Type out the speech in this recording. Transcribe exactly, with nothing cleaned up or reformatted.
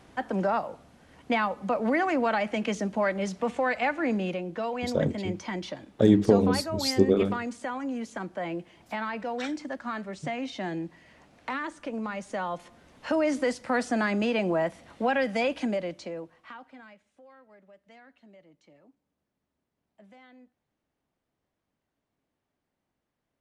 let them go. Now, but really what I think is important is before every meeting, go in with an intention. So if I go in, if I'm selling you something, and I go into the conversation asking myself, who is this person I'm meeting with? What are they committed to? How can I forward what they're committed to? Then